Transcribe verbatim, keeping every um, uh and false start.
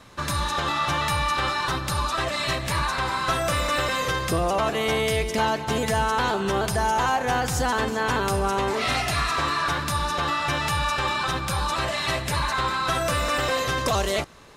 करे खातिर राम दर्शनवा करे